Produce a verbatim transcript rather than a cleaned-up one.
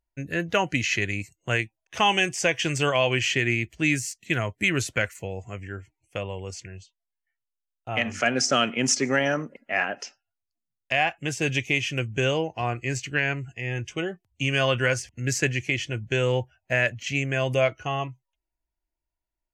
and, and don't be shitty. Like, comment sections are always shitty. Please, you know, be respectful of your fellow listeners. Um, and find us on Instagram at at Miseducation of Bill on Instagram and Twitter. Email address miseducationofbill at gmail dot com.